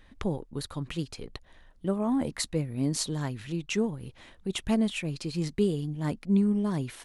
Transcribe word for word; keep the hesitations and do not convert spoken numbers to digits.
port was completed, Laurent experienced lively joy, which penetrated his being like new life